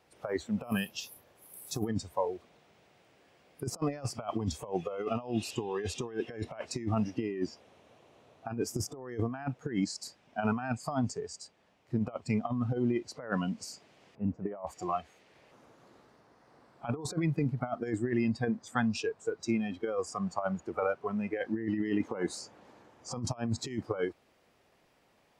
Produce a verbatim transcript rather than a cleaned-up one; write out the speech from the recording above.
pace from Dunwich to Winterfold. There's something else about Winterfold though, an old story, a story that goes back two hundred years. And it's the story of a mad priest and a mad scientist conducting unholy experiments into the afterlife. I'd also been thinking about those really intense friendships that teenage girls sometimes develop when they get really, really close. Sometimes too close.